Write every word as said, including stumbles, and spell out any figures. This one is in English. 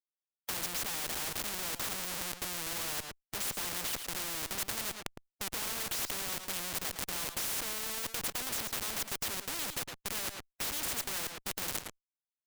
as you said, uh, two-year coming over or the Spanish flu, these kind of large scale things that develop so, it's almost responsible to a relief, but there are cases where because